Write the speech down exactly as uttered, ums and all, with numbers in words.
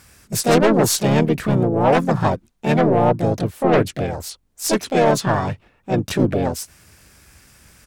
The stable will stand between the wall of the hut and a wall built of forage bales, six bales high and two bales